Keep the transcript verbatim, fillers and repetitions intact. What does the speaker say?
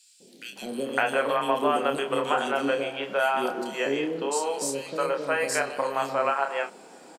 agar Ramadan lebih bermakna bagi kita, yaitu selesaikan permasalahan yang